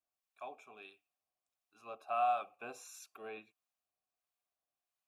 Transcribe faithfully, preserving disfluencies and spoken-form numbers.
Culturally, Zlatar Beskid